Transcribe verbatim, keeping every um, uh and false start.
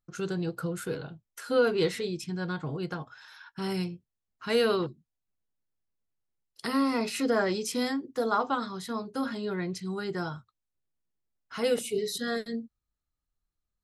出都流口水了，特别是以前的那种味道，哎，还有，哎，是的，以前的老板好像都很有人情味的，还有学生。